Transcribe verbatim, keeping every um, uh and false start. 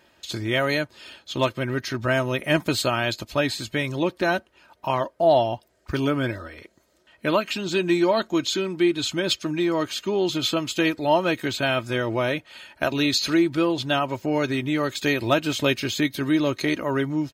to the area. Selectman Richard Bramley emphasized the places being looked at are all preliminary. Elections in New York would soon be dismissed from New York schools if some state lawmakers have their way. At least three bills now before the New York State Legislature seek to relocate or remove